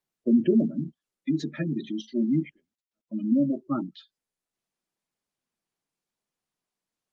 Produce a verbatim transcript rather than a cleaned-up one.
When dormant, these appendages draw nutrients from a normal plant.